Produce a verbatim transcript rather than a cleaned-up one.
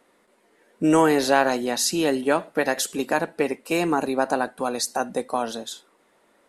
No és ara i ací el lloc per a explicar per què hem arribat a l'actual estat de coses.